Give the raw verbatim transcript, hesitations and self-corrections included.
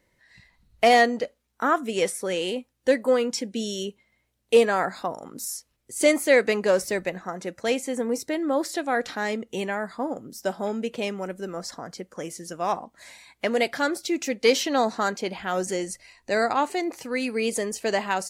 And obviously, they're going to be in our homes. Since there have been ghosts, there have been haunted places, and we spend most of our time in our homes. The home became one of the most haunted places of all. And when it comes to traditional haunted houses, there are often three reasons for the house